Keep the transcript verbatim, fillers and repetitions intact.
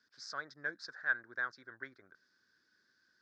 He signed notes of hand without even reading them.